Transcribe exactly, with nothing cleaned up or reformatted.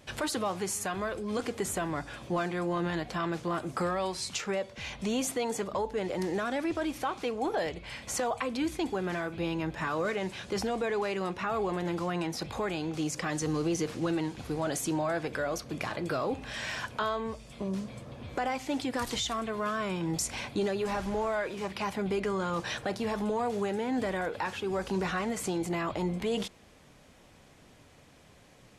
First of all, this summer, look at this summer. Wonder Woman, Atomic Blonde, Girls Trip. These things have opened, and not everybody thought they would. So I do think women are being empowered, and there's no better way to empower women than going and supporting these kinds of movies. If women, if we want to see more of it, girls, we gotta go. Um, But I think you got the Shonda Rhimes. You know, you have more, you have Catherine Bigelow. Like, you have more women that are actually working behind the scenes now in big